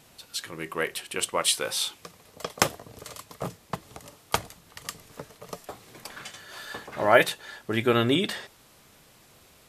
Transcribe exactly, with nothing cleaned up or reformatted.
So it's going to be great. Just watch this. Alright, what are you going to need?